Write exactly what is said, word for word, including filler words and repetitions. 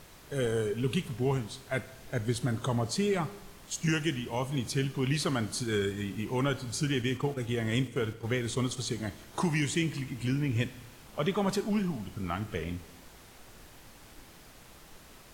øh, logik for burhøns, at, at hvis man kommer til at styrke de offentlige tilbud, ligesom man øh, i, under de tidligere V K regeringer indførte private sundhedsforsikringer, kunne vi jo se en glidning hen. Og det kommer til at udhule på den lange bane.